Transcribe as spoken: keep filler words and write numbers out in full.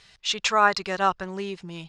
She tried to get up and leave me,